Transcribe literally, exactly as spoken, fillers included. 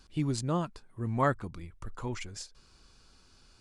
He was not remarkably precocious.